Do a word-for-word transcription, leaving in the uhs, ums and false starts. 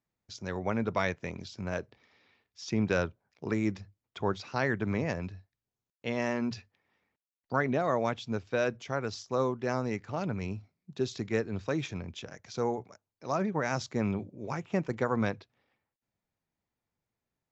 and they were wanting to buy things, and that seemed to lead towards higher demand. And right now we're watching the Fed try to slow down the economy just to get inflation in check. So a lot of people are asking, why can't the government